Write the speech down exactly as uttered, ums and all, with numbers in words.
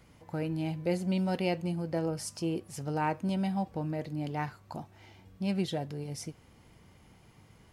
Pokojne, bez mimoriadnych udalostí, zvládneme ho pomerne ľahko. Nevyžaduje si